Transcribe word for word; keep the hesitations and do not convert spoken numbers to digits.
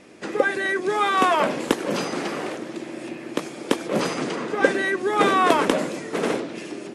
Friday rocks! Friday rocks!